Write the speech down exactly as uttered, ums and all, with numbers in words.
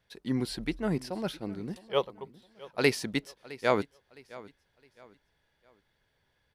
Je moet subiet nog iets anders gaan doen, hè? Ja, dat klopt. Allee, subiet. Ja, we...